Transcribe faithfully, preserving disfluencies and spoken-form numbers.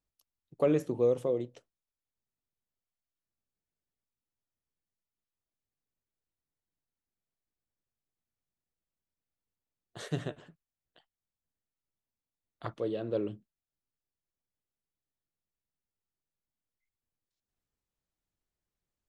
¿Cuál es tu jugador favorito? Apoyándolo.